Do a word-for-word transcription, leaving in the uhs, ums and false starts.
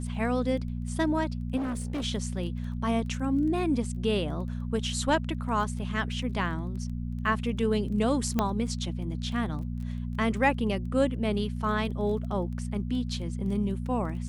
heralded somewhat inauspiciously by a tremendous gale which swept across the Hampshire Downs, after doing no small mischief in the Channel, and wrecking a good many fine old oaks and beeches in the New Forest.